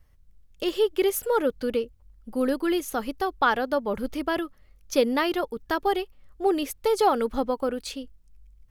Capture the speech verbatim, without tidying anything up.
ଏହି ଗ୍ରୀଷ୍ମ ଋତୁରେ ଗୁଳୁଗୁଳି ସହିତ ପାରଦ ବଢ଼ୁଥିବାରୁ ଚେନ୍ନାଇର ଉତ୍ତାପରେ ମୁଁ ନିସ୍ତେଜ ଅନୁଭବ କରୁଛି।